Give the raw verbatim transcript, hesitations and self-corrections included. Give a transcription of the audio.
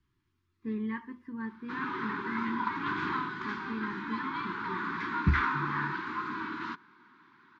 Teilapetxu batean irten nintzen paper artean sartuta.